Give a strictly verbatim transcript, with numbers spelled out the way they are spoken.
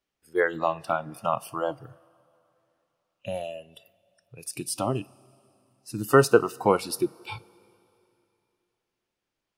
a very long time, if not forever. And let's get started. So the first step, of course, is to